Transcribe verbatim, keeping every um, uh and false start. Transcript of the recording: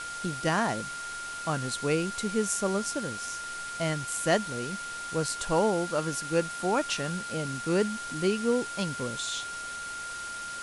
He died on his way to his solicitors, and Sedley was told of his good fortune in good legal English.